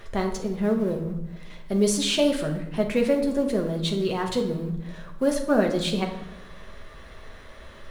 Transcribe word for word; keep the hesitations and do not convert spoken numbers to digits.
spent in her room, and Missus Schaefer had driven to the village in the afternoon with word that she had